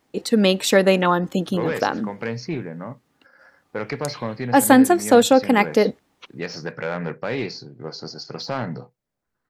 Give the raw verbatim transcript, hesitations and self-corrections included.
to make sure they know I'm thinking of them. Comprensible, ¿no? Pero ¿qué pasa cuando tienes a sense of social connected? Ya estás depredando el país, lo estás destrozando.